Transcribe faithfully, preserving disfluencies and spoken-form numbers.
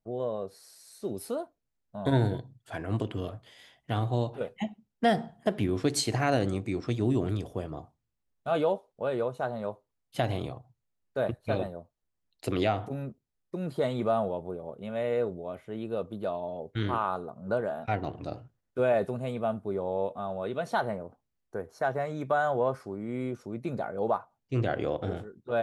过四五次。嗯，嗯，反正不多。然后，对。哎，那那比如说其他的，你比如说游泳，你会吗？然后游我也游，夏天游。夏天游，对，夏天有游。怎么样？冬冬天一般我不游，因为我是一个比较嗯，怕冷的人。怕冷的。对，冬天一般不游啊，我一般夏天游。对，夏天一般我属于属于定点儿游吧。定点儿游，嗯